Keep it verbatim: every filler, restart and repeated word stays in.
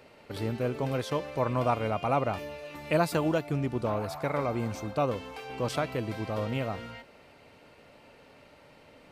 presidente del Congreso, por no darle la palabra. Él asegura que un diputado de Esquerra lo había insultado, cosa que el diputado niega.